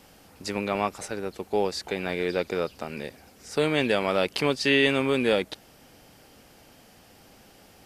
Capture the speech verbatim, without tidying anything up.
自分が任されたところをしっかり投げるだけだったんで、そういう面ではまだ気持ちの分では